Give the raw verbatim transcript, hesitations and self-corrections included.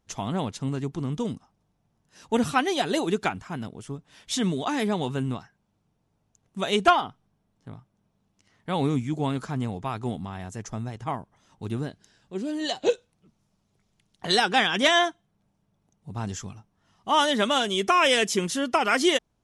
床上我撑的就不能动啊。我这含着眼泪我就感叹呢，我说是母爱让我温暖，伟大，是吧？然后我用余光又看见我爸跟我妈呀在穿外套，我就问，我说你俩你俩干啥去？我爸就说了啊，那什么，你大爷请吃大闸蟹。